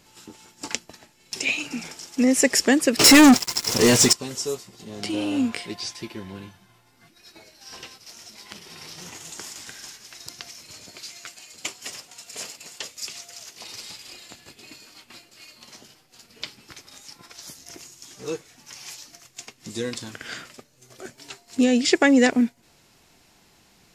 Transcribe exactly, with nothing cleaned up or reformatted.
Dang. And it's expensive too. Yeah, it's expensive. And, Dang. Uh, they just take your money. Look. Dinner time. Yeah, you should buy me that one.